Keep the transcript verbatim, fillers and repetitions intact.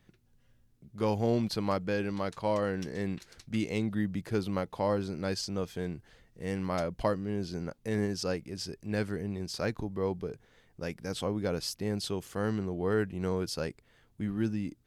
go home to my bed in my car and, and be angry because my car isn't nice enough and and my apartment isn't, and it's like it's a never ending cycle, bro. But like that's why we gotta stand so firm in the word, you know. It's like we really